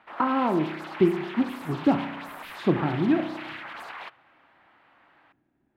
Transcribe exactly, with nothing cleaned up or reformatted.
allt det goda som han gör.